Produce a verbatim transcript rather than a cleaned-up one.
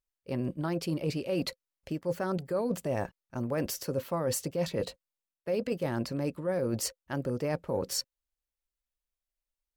In nineteen eighty-eight, people found gold there and went to the forest to get it. They began to make roads and build airports.